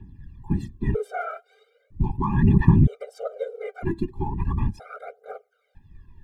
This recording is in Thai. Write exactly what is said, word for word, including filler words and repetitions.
คุณสเตนซาบอกว่าแนวทางนี้เป็นส่วนหนึ่งในภารกิจของรัฐบาลสหรัฐครับ